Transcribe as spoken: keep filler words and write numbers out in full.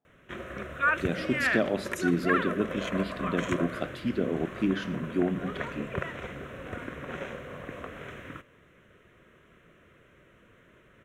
Der Schutz der Ostsee sollte wirklich nicht in der Bürokratie der Europäischen Union untergehen.